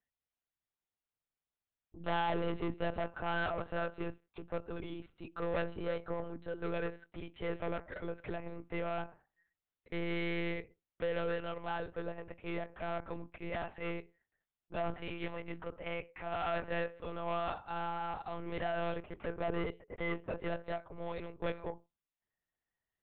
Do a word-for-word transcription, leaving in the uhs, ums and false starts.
Dale, si estás acá, o sea, si es tipo turístico, así hay como muchos lugares clichés a los que a los que la gente va, eh, pero de normal, pues la gente que vive acá como que hace, vamos a ir en discoteca, a veces uno va a, a un mirador que pues va de esta ciudad ya como en un hueco,